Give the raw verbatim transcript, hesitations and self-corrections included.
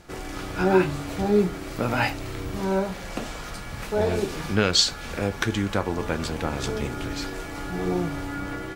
Bye-bye. Bye. Bye-bye. Uh, uh, nurse, uh, could you double the benzodiazepine, please? Uh.